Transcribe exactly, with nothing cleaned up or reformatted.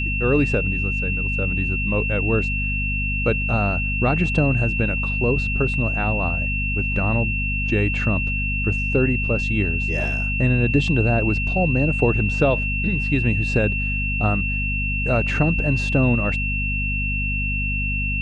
early seventies, let's say middle seventies at, mo at worst. But uh, Roger Stone has been a close personal ally with Donald J. Trump for thirty plus years. Yeah. And in addition to that, it was Paul Manafort himself, excuse me, who said um, uh, Trump and Stone are